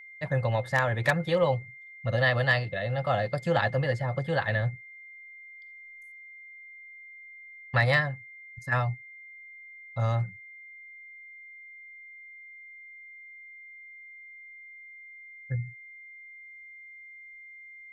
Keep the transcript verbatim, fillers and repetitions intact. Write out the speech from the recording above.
Các phim cùng một sao thì bị cấm chiếu luôn. Mà từ nay bữa nay lại nó có lại có chiếu lại, tôi không biết tại sao có chiếu lại nữa. Mà nha, sao? Ờ,